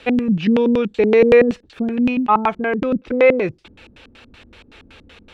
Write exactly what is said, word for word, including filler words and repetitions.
Can you taste funny after toothpaste?